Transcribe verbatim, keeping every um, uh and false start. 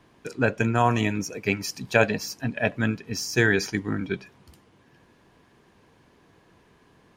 led the Narnians against Jadis, and Edmund is seriously wounded.